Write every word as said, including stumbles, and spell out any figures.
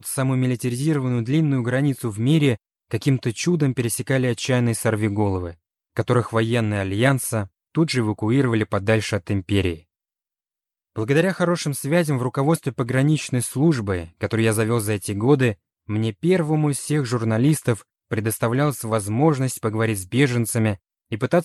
самую милитаризированную длинную границу в мире каким-то чудом пересекали отчаянные сорвиголовы, которых военные альянса тут же эвакуировали подальше от империи. Благодаря хорошим связям в руководстве пограничной службы, которую я завел за эти годы, мне первому из всех журналистов предоставлялась возможность поговорить с беженцами и пытаться